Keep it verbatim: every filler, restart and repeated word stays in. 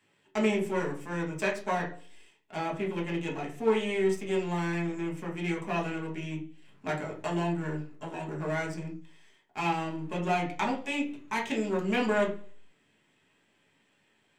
I mean, for, for the text part, uh, people are going to get like four years to get in line, and then for video calling, it'll be like a, a longer a longer horizon. Um, but like, I don't think I can remember